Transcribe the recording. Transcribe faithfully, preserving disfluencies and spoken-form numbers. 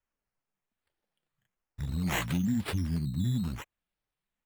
Разделите верблюдов.